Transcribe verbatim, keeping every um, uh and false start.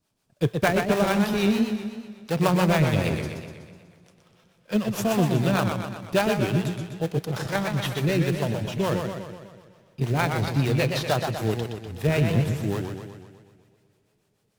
Het pijpenlaantje, dat Lange Wijn heet. Een opvallende naam, duidend op het agrarisch verleden van ons dorp. In Lakens dialect staat het woord wijnen voor